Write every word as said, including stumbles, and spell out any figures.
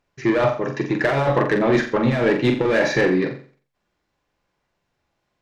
Ciudad fortificada porque no disponía de equipo de asedio.